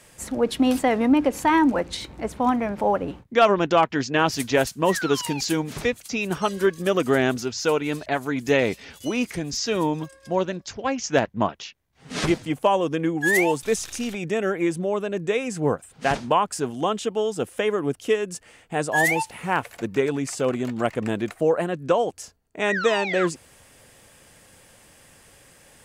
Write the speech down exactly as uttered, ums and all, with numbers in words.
which means that if you make a sandwich, it's four hundred forty. Government doctors now suggest most of us consume fifteen hundred milligrams of sodium every day. We consume more than twice that much. If you follow the new rules, this T V dinner is more than a day's worth. That box of Lunchables, a favorite with kids, has almost half the daily sodium recommended for an adult. And then there's